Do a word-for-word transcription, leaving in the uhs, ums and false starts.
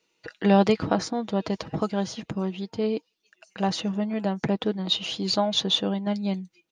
Leur décroissance doit être progressive pour éviter la survenue d'un plateau d'insuffisance sur une alien.